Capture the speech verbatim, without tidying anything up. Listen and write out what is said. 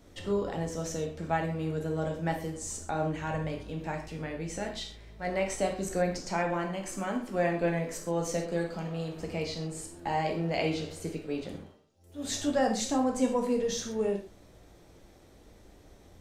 And it's also providing me with a lot of methods on how to make impact through my research. My next step is going to Taiwan next month, where I'm going to explore circular economy implications uh, in the Asia-Pacific region. Os estudantes estão a desenvolver as suas